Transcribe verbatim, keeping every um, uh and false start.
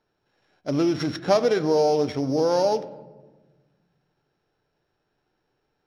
and lose its coveted role as a world